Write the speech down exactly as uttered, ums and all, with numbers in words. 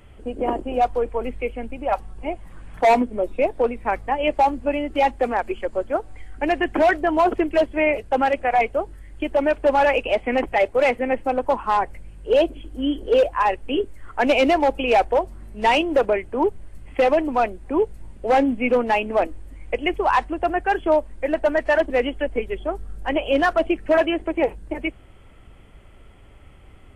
ત્યાંથી યા કોઈ પોલીસ સ્ટેશનથી બી આપણને ફોર્મ્સ મળશે પોલીસ હાટના, એ ફોર્મ્સ ભરીને ત્યાં જ તમે આપી શકો છો. અને the third the most simplest way તમારે કરાય તો કે તમે તમારા એક એસએમએસ ટાઈપ કરો, એસએમએસમાં લખો હાર્ટ એચ ઈ એ આર ટી અને એને મોકલી આપો nine double two seven one two one zero nine one. એટલે શું આટલું તમે કરશો એટલે તમે તરત રજીસ્ટર થઈ જશો અને એના પછી થોડા દિવસ પછી